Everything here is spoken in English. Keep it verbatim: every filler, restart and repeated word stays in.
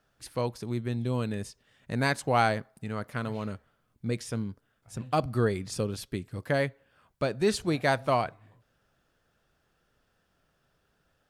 folks, that we've been doing this. And that's why, you know, I kind of want to make some some upgrades, so to speak, okay? But this week I thought,